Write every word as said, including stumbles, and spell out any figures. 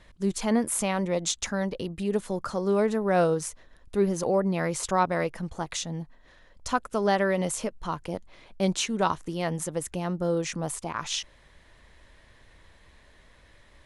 Lieutenant Sandridge turned a beautiful couleur de rose through his ordinary strawberry complexion, tucked the letter in his hip pocket, and chewed off the ends of his gamboge mustache.